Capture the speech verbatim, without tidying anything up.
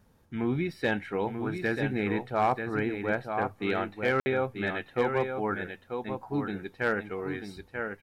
Movie Central was designated to operate west of the Ontario-Manitoba border, including the territories.